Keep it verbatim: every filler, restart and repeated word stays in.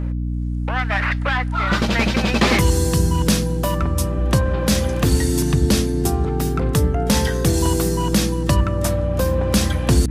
All that scratching is making me itch.